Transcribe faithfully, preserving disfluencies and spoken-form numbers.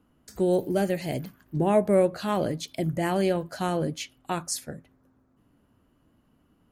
School, Leatherhead, Marlborough College and Balliol College, Oxford.